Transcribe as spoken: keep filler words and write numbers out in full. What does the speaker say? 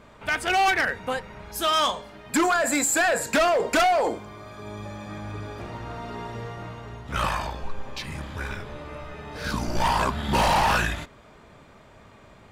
That's an order! But, Saul! Do as he says! Go! Go! Now, G-Man, you are mine!